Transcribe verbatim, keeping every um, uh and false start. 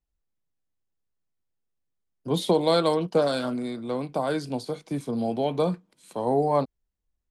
بُص والله لو أنت يعني لو أنت عايز نصيحتي في الموضوع ده، فهو